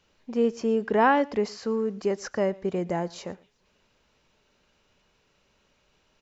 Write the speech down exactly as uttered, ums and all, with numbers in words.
Дети играют, рисуют. Детская передача.